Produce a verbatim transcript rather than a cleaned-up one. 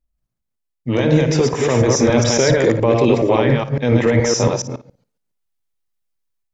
Then he took from his knapsack a bottle of wine and drank some.